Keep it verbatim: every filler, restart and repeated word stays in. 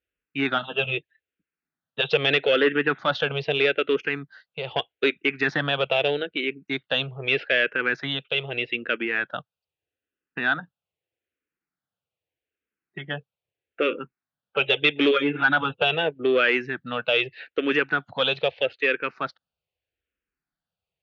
ये गाना जो है जैसे मैंने कॉलेज में जब फर्स्ट एडमिशन लिया था तो उस टाइम ये ह एक एक जैसे मैं बता रहा हूँ ना कि एक एक टाइम हिमेश का आया था, वैसे ही एक टाइम हनी सिंह का भी आया था। है ना? ठीक है? तो तो जब भी ब्लू आइज़ गाना बजता है ना, ब्लू आइज़ हिप्नोटाइज़ तो मुझे अपना कॉलेज का फर्स्ट ईयर का फर्स्ट